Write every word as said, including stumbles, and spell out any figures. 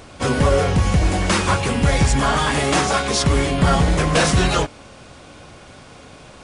The world, I can raise my hands, I can scream out the rest of the